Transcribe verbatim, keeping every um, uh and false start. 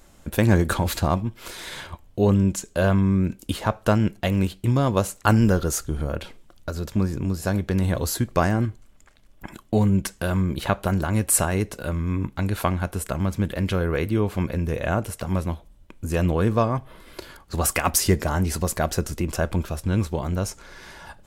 Empfänger gekauft haben. Und ähm, ich habe dann eigentlich immer was anderes gehört. Also jetzt muss ich, muss ich sagen, ich bin ja hier aus Südbayern. Und ähm, ich habe dann lange Zeit, ähm, angefangen hat es damals mit Enjoy Radio vom N D R, das damals noch sehr neu war. Sowas gab es hier gar nicht, sowas gab es ja zu dem Zeitpunkt fast nirgendwo anders.